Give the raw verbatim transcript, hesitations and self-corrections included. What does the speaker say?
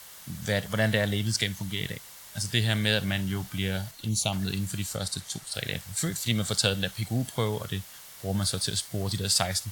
hvad, hvordan det er, at labelskaben fungerer i dag. Altså det her med, at man jo bliver indsamlet inden for de første to til tre dage for født, fordi man får taget den der P K U-prøve, og det bruger man så til at spore de der seksten